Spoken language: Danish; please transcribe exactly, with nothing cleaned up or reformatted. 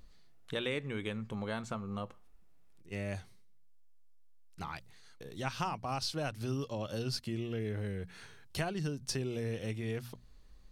Jeg lagde den jo igen. Du må gerne samle den op. Ja. Nej. Jeg har bare svært ved at adskille øh, kærlighed til øh, A G F